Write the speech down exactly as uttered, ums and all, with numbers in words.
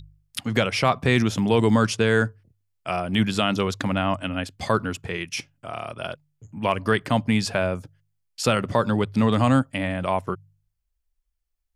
We've got a shop page with some logo merch there. Uh, new designs always coming out, and a nice partners page uh, that a lot of great companies have decided to partner with the Northern Hunter and offer